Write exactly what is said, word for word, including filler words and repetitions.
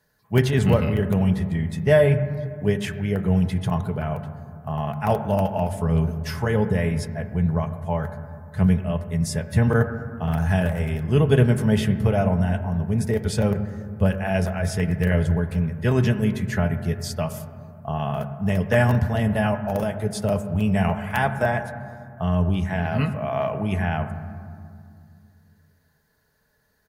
which is what mm-hmm. we are going to do today, which we are going to talk about uh, Outlaw Off-Road Trail Days at Windrock Park coming up in September. Uh, had a little bit of information we put out on that on the Wednesday episode, but as I stated there, I was working diligently to try to get stuff uh, nailed down, planned out, all that good stuff. We now have that. Uh, we have, mm-hmm. uh, we have